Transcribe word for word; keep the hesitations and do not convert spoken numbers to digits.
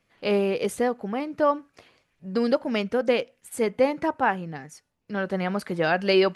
Eh, este documento, de un documento de setenta páginas, no lo teníamos que llevar leído